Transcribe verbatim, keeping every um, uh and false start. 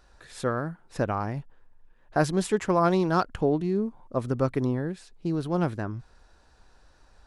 sir, said I. Has Mister Trelawney not told you of the buccaneers? He was one of them.